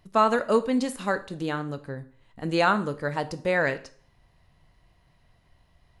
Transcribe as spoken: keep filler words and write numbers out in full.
The father opened his heart to the onlooker, and the onlooker had to bear it.